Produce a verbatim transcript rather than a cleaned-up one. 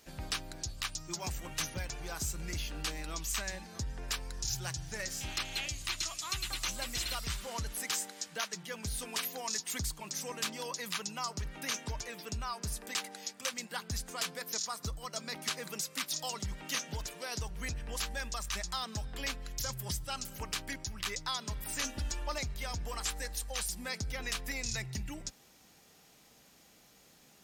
We want for the bad, we as a nation, man, you know what I'm saying? It's like this. Let me start with politics. That the game with so much fun, the tricks controlling you. Even now we think, or even now we speak. Claiming that this strike better pass the order, make you even speech all you get. But where the win, most members they are not clean. Therefore stand for the people, they are not sin. All I care about a stage or smack anything they can do.